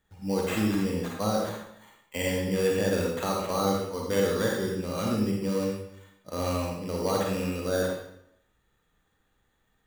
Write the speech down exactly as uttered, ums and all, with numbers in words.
more choosy in the spots, and you know they've had a top five or better record, you know, under Nick Young. Um, you know, watching them in the last